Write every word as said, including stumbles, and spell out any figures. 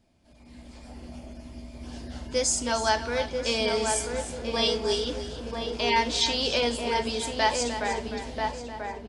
This snow leopard is Laylee, and she is Libby's best friend.